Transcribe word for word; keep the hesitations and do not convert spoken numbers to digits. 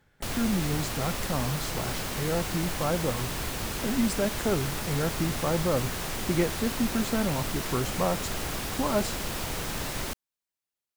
meals.com slash ARP50 and use that code A R P fifty to get fifty percent off your first box, plus